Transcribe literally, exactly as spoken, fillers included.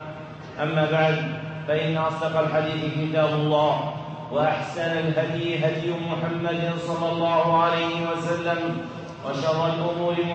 أما بعد، فإن أصدق الحديث كتاب الله، وأحسن الهدي هدي محمد صلى الله عليه وسلم، وشر الأمور